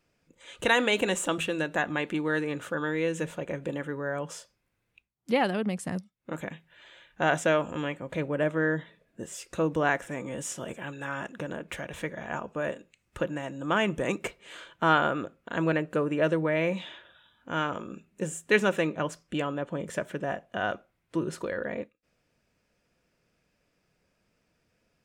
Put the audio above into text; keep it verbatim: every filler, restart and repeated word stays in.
Can I make an assumption that that might be where the infirmary is if, like, I've been everywhere else? Yeah, that would make sense. Okay. Uh, so I'm like, okay, whatever this Code Black thing is, like, I'm not going to try to figure it out, but putting that in the mind bank, um, I'm going to go the other way. Um, is, there's nothing else beyond that point except for that uh, blue square, right?